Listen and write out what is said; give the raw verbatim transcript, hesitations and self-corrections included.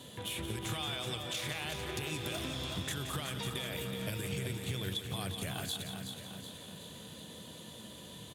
The trial of Chad Daybell, True Crime Today, and the Hidden Killers podcast.